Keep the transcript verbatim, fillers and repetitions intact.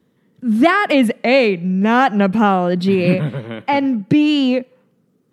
that is A, not an apology, and B,